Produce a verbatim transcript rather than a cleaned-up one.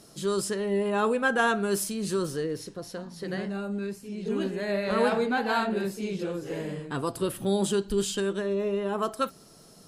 José, ah oui madame, si José, c'est pas ça, c'est là. Madame, si José, ah oui, ah oui madame, si José. À votre front je toucherai, à votre